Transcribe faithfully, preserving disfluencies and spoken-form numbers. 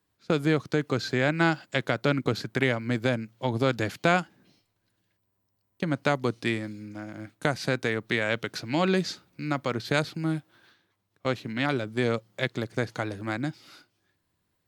στο δύο οκτώ είκοσι ένα εκατόν είκοσι τρία μηδέν ογδόντα επτά και μετά από την κασέτα η οποία έπαιξε μόλις να παρουσιάσουμε όχι μία αλλά δύο εκλεκτές καλεσμένες.